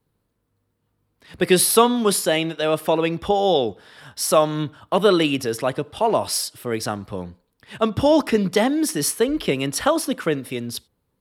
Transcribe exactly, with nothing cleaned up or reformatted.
Because some were saying that they were following Paul, some other leaders like Apollos, for example. And Paul condemns this thinking and tells the Corinthians,